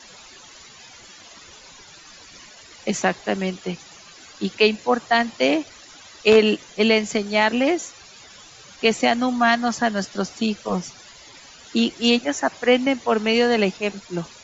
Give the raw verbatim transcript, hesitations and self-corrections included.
Exactamente. Y qué importante el, el enseñarles que sean humanos a nuestros hijos. Y, y ellos aprenden por medio del ejemplo.